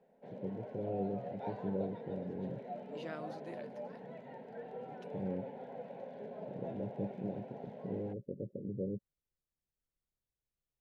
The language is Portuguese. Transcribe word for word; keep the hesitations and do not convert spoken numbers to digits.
Camuflagem, intensidade claramente. Já uso direto, cara. É. Bastante massa, porque você consegue ver